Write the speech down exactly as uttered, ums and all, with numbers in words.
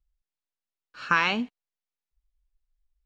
还